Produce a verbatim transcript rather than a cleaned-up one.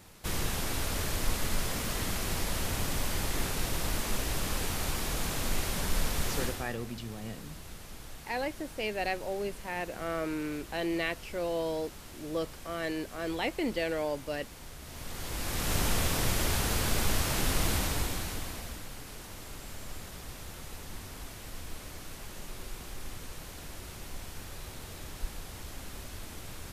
Certified O B G Y N. I like to say that I've always had um, a natural look on, on life in general, but